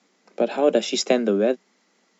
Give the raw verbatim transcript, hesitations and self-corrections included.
But how does she stand the weather?